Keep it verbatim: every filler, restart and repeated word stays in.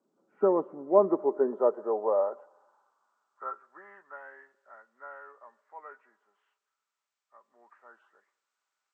show us wonderful things out of your word, that we may uh, know and follow Jesus uh, more closely.